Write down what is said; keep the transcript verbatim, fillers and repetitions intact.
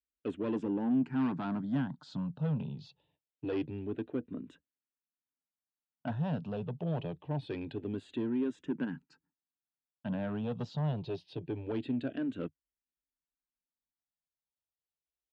as well as a long caravan of yaks and ponies, laden with equipment. Ahead lay the border crossing to the mysterious Tibet, an area the scientists had been waiting to enter